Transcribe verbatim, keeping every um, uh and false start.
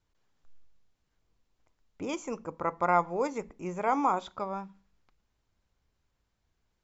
песенка про паровозик из ромашково